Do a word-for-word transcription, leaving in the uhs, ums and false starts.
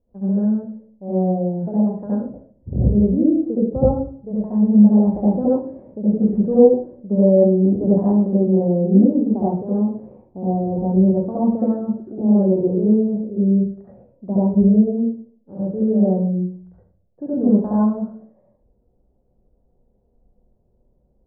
vraiment euh, relaxante. Le but, c'est pas de faire une relaxation, mais c'est plutôt de, de faire une méditation, euh, d'amener de confiance où on le désire et d'arrimer un peu euh, tous nos corps